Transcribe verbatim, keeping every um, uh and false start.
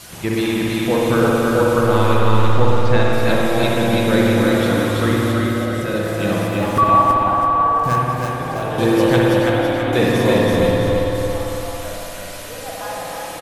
Give me four for four for nine, four for ten, seven, eight, and be ready for each number three, three, instead of, you know, you know, it's kind of, it's kind of, it's, it's,